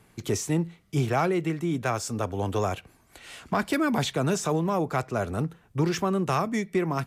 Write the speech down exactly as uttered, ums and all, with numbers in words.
ilkesinin ihlal edildiği iddiasında bulundular. Mahkeme başkanı savunma avukatlarının duruşmanın daha büyük bir mahkeme